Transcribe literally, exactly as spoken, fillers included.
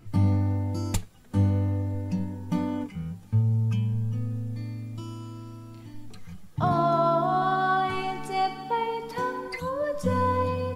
โอ้ยเจ็บไปทั้งหัวใจ